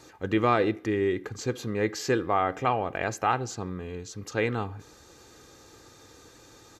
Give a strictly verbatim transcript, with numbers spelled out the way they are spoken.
Og det var et, et koncept, som jeg ikke selv var klar over, da jeg startede som, som træner.